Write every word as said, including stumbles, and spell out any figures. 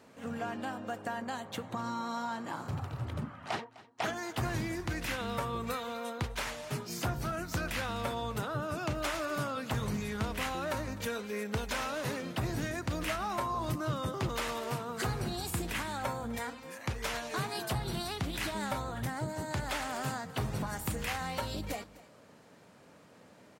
रुलाना बताना छुपाना, कहीं भी जाओ ना सफर सजाओ ना, यूं ही हवाएं चली न जाए इन्हें बुलाओ ना, हमें सिखाओ ना, अरे चले भी जाओ ना, तुम पास आए